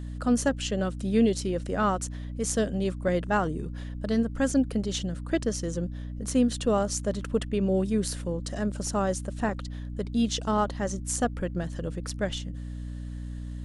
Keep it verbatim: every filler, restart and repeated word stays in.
conception of the unity of the arts is certainly of great value, but in the present condition of criticism, it seems to us that it would be more useful to emphasize the fact that each art has its separate method of expression.